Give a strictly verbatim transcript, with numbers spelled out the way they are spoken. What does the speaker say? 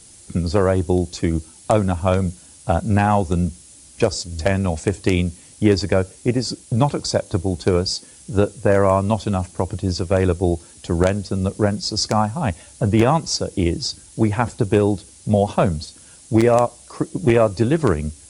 are able to own a home uh, now than just ten or fifteen years ago. It is not acceptable to us that there are not enough properties available to rent and that rents are sky high. And the answer is we have to build more homes. We are, we are delivering